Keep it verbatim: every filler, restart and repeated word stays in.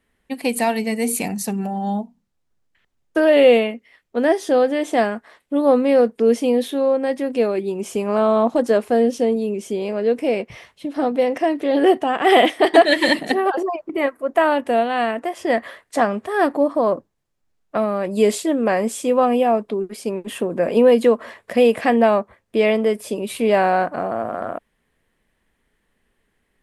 又可以知道人家在想什么。对，我那时候就想，如果没有读心术，那就给我隐形了，或者分身隐形，我就可以去旁边看别人的答案，就好像有点不道德啦。但是长大过后，嗯、也是蛮希望要读心术的，因为就可以看到别人的情绪啊，呃。